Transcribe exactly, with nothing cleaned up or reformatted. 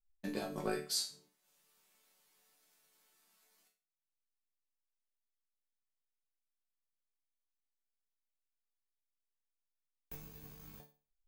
and down the legs.